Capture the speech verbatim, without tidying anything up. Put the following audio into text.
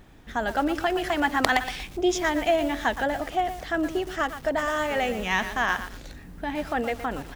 ค่ะแล้วก็ไม่ค่อยมีใครมาทำอะไรดิฉันเองอะค่ะก็เลยโอเคทำที่พักก็ได้อะไรอย่างเงี้ยค่ะเพื่อให้คนได้ผ่อน